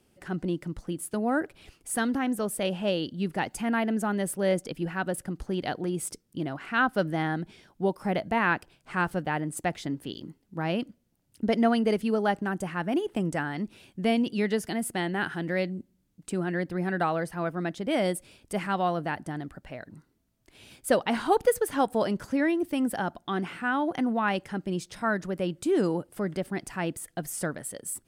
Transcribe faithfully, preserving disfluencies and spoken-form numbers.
company completes the work. Sometimes they'll say, hey, you've got ten items on this list. If you have us complete at least, you know, half of them, we'll credit back half of that inspection fee, right? But knowing that if you elect not to have anything done, then you're just going to spend that one hundred dollars, two hundred dollars, three hundred dollars, however much it is, to have all of that done and prepared. So I hope this was helpful in clearing things up on how and why companies charge what they do for different types of services.